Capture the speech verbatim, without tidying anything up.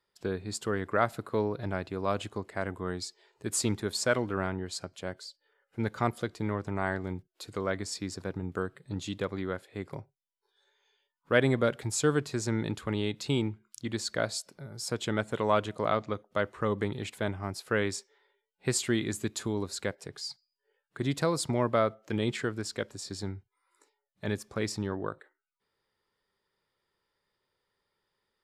the historiographical and ideological categories that seem to have settled around your subjects, from the conflict in Northern Ireland to the legacies of Edmund Burke and G W F Hegel. Writing about conservatism in twenty eighteen, you discussed uh, such a methodological outlook by probing István Hans' phrase, "History is the tool of skeptics." Could you tell us more about the nature of this skepticism and its place in your work?